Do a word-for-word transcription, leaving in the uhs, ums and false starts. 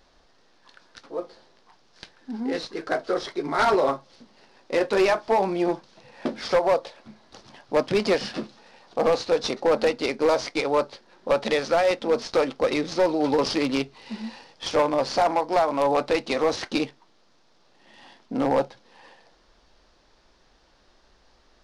Вот. Угу. Если картошки мало, это я помню, что вот, вот видишь, росточек, вот эти глазки, вот отрезает вот столько, и в золу уложили, угу. что оно самое главное, вот эти ростки. Ну вот.